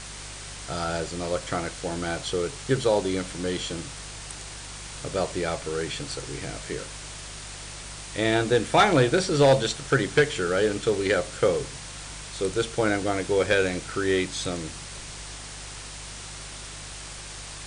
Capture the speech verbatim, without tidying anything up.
uh, as an electronic format, so it gives all the information about the operations that we have here. And then finally, this is all just a pretty picture, right, until we have code. So at this point I'm going to go ahead and create some